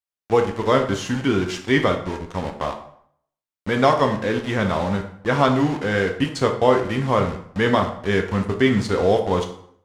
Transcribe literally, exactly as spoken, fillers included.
hvor de berømte syltede Spreewaldgurken kommer fra. Men nok om alle de her navne. Jeg har nu øh, Victor Brøgh Lindholm med mig øh, på en forbindelse over vores